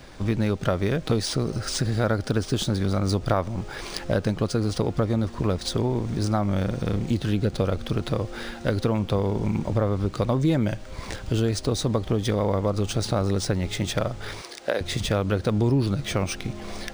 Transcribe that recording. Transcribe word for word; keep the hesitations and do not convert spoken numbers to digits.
W jednej oprawie, to jest cechy charakterystyczne związane z oprawą. Ten klocek został oprawiony w Królewcu. Znamy irrigatora, który to, którą to oprawę wykonał. Wiemy, że jest to osoba, która działała bardzo często na zlecenie księcia, księcia Albrechta, bo różne książki